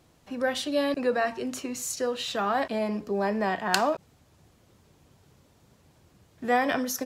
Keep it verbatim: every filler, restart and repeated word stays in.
Brush again, go back into still shot and blend that out. Then I'm just going